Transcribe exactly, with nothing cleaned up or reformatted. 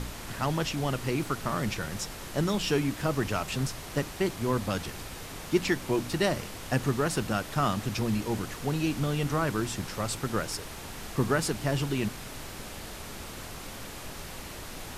how much you want to pay for car insurance, and they'll show you coverage options that fit your budget. Get your quote today at Progressive dot com to join the over twenty-eight million drivers who trust Progressive. Progressive Casualty and